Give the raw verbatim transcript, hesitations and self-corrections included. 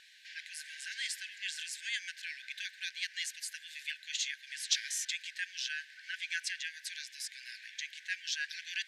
Jako związane jest to również z rozwojem metrologii, to akurat jednej z podstawowych wielkości, jaką jest czas. Dzięki temu, że nawigacja działa coraz doskonalej, dzięki temu, że algorytmy